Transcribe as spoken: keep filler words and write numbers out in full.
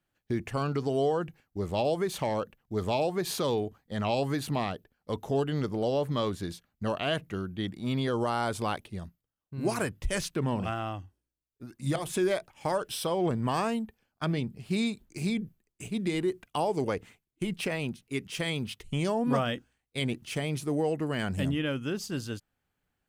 who turned to the Lord with all of his heart, with all of his soul, and all of his might, according to the law of Moses, nor after did any arise like him. Mm. What a testimony. Wow. Y'all see that? Heart, soul, and mind? I mean, he he he did it all the way. He changed, it changed him, right, and it changed the world around him. And, you know, this is a